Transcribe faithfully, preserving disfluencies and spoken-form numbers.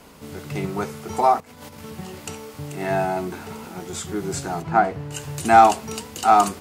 that came with the clock, and I'll just screw this down tight. Now, um,